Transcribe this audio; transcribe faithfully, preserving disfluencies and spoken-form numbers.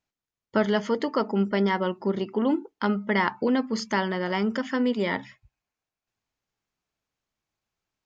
Per la foto que acompanyava el currículum, emprà una postal nadalenca familiar.